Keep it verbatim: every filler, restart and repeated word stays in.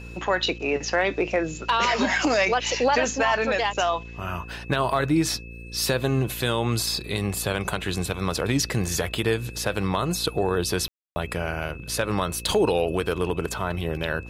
Portuguese, right? Because uh, yes. like, let's, let just that in forget. itself. Wow. Now, are these seven films in seven countries in seven months, are these consecutive seven months, or is this like a seven months total with a little bit of time here and there